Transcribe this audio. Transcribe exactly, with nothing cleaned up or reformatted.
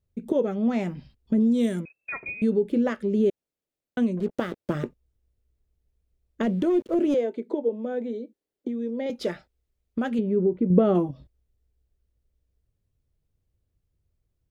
Iko ba ngwen manyem yubo ki lak lie ngi gi pat pat adoj orie ki kobo magi iwi mecha magi yubo ki bao